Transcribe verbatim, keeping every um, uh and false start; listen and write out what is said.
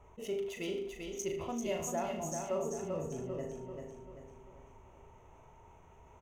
effectuer ses premières armes en force.